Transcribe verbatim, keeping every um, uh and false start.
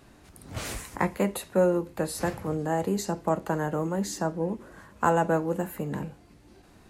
Aquests productes secundaris aporten aroma i sabor a la beguda final.